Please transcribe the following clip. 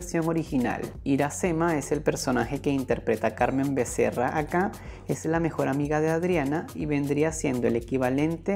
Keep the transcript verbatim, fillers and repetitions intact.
versión original. Iracema es el personaje que interpreta Carmen Becerra acá, es la mejor amiga de Adriana y vendría siendo el equivalente